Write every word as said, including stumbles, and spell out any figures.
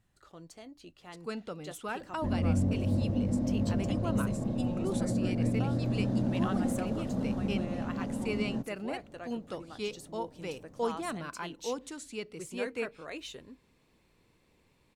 Cuento mensual a hogares elegibles. Averigua más, incluso si eres elegible, y cómo inscribirte en accede a internet punto gov o llama al ocho siete siete